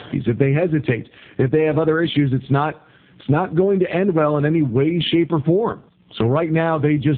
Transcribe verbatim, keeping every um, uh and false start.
if they hesitate, if they have other issues, it's not it's not going to end well in any way, shape, or form. So right now, they just